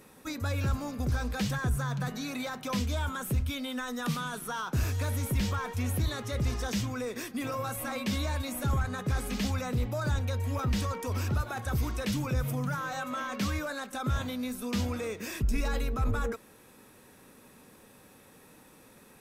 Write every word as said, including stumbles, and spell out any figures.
Kuiba ila Mungu kankataza, tajiri akiongea masikini na nyamaza. Kazi sipati, sina cheti cha shule, nilowasaidia ni sawa na kazi bure. Ni bora angekuwa mtoto, baba tafute tule. Furaha ya maadui wanatamani nizulule, tiari bambado